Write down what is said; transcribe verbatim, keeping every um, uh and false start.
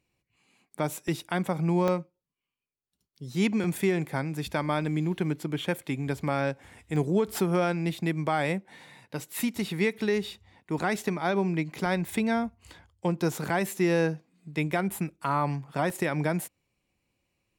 was ich einfach nur jedem empfehlen kann, sich da mal eine Minute mit zu beschäftigen, das mal in Ruhe zu hören, nicht nebenbei. Das zieht dich wirklich, du reichst dem Album den kleinen Finger und das reißt dir den ganzen Arm, reißt dir am ganzen